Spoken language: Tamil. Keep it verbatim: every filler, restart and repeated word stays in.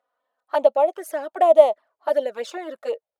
அந்த பழத்தை சாப்பிடாத, அதுல விஷம் இருக்கு.